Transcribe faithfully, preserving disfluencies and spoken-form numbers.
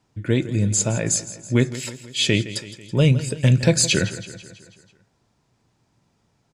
greatly in size, width, shape, length, and texture.